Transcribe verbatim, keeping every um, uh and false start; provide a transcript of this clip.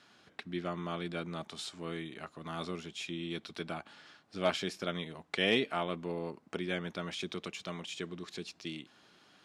Keby vám mali dať na to svoj ako názor, že či je to teda z vašej strany OK, alebo pridajme tam ešte toto, čo tam určite budú chcieť tí